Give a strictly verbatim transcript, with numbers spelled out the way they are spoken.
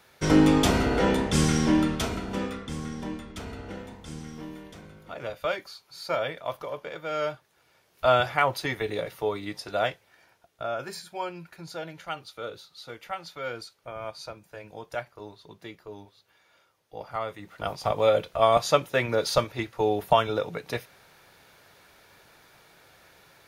Hi there folks, so I've got a bit of a, a how-to video for you today. Uh, this is one concerning transfers. So transfers are something, or decals or decals, or however you pronounce that word, are something that some people find a little bit difficult.